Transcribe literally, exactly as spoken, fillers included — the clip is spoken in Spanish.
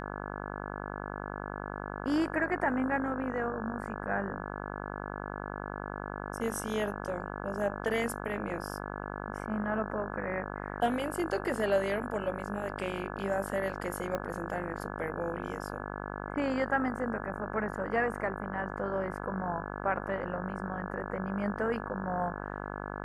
Y creo que también ganó video musical. Sí, es cierto. O sea, tres premios. Sí, no lo puedo creer. También siento que se lo dieron por lo mismo de que iba a ser el que se iba a presentar en el Super Bowl y eso. Sí, yo también siento que fue por eso. Ya ves que al final todo es como parte de lo mismo, entretenimiento y como